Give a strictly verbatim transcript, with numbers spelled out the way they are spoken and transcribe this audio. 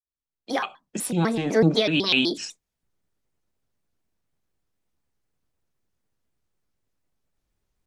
いや、すいません、存じ上げないです。